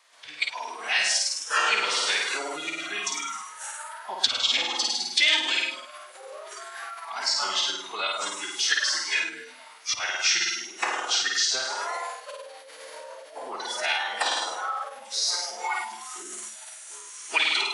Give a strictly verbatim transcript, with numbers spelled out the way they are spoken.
Oh, rest? You must think you're really pretty. Oh, touch me, what did you do? I suppose you should pull out one of your tricks again. Try to trick you, trickster. What is that?